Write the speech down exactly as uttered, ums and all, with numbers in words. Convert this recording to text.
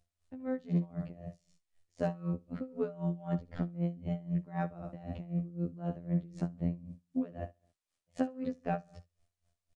emerging markets. So who will want to come in and grab up that kangaroo leather and do something with it? So we discussed